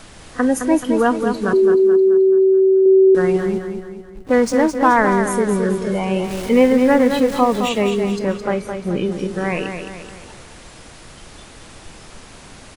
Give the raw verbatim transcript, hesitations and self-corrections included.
I'm a snaky welcome to my brain. There is no fire in the sitting room today, and it is rather too cold to show you into a place like an empty grate.